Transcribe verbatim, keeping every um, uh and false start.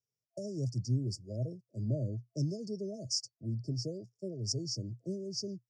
All you have to do is water and mow, and they'll do the rest. Weed control, fertilization, aeration,